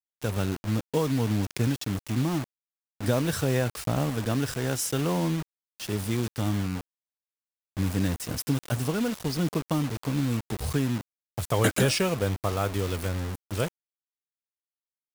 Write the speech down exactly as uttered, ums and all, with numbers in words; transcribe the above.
אבל מאוד מאוד מעודכנת שמתאימה גם לחיי הכפר וגם לחיי הסלון שהביאו אותם מוונציה. זאת אומרת, הדברים האלה חוזרים כל פעם בכל מיני היפוכים. אז אתה רואה קשר בין פלדיו לבין זה?